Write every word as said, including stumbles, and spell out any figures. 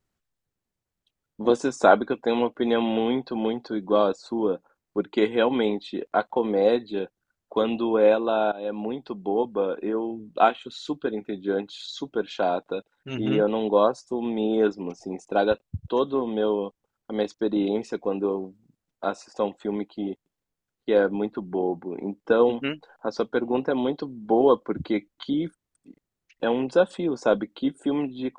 Você sabe que eu tenho uma opinião muito, muito igual à sua, porque realmente a comédia, quando ela é muito boba, eu acho super entediante, super chata, e Uhum. eu não gosto mesmo, assim, estraga todo o meu a minha experiência quando eu assisto a um filme que que é muito bobo. Então, Uhum. a sua pergunta é muito boa, porque que é um desafio, sabe? Que filme de